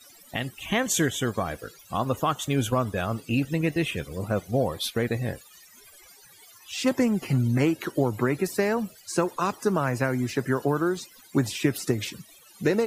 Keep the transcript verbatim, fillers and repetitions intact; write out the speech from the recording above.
and cancer survivor. On the Fox News Rundown Evening Edition, we'll have more straight ahead. Shipping can make or break a sale, so optimize how you ship your orders with ShipStation. They make